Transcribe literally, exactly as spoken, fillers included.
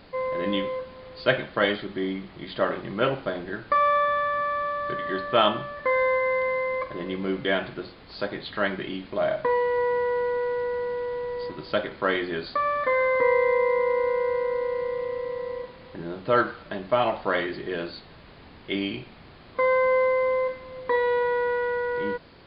And then you, second phrase would be, you start on your middle finger, go to your thumb, and then you move down to the second string, the E flat. So the second phrase is, and then the third and final phrase is E,